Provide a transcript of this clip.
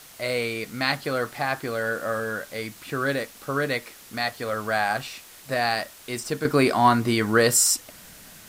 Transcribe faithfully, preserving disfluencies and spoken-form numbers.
a macular papular or a pruritic, pruritic macular rash that is typically on the wrists.